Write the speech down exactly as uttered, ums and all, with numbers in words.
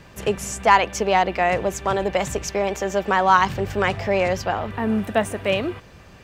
Ecstatic to be able to go. It was one of the best experiences of my life and for my career as well. I'm the best at BEAM.